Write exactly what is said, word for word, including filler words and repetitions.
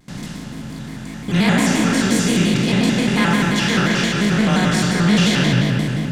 Next, to see in the Catholic Church with God's permission.